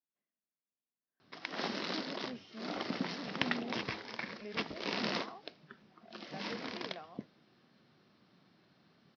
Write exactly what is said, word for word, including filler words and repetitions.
Les réponses sont là. La vérité est là.